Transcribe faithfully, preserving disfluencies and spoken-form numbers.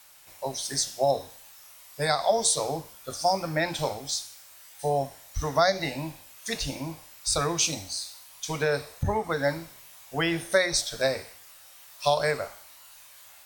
of this wall. They are also the fundamentals for providing fitting solutions to the problem we face today. However,